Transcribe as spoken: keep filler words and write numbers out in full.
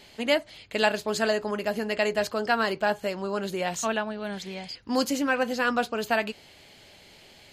Mírez, que es la responsable de comunicación de Cáritas Cuenca. Mari Paz, muy buenos días. Hola, muy buenos días. Muchísimas gracias a ambas por estar aquí.